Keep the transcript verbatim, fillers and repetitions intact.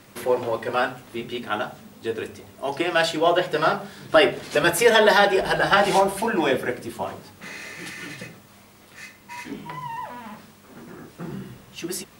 فورم هو كمان في بيك على جذر التين. اوكي ماشي واضح تمام؟ طيب لما تصير هلا هذه هلا هذه هون فول ويف ريكتيفايد. شو بصير؟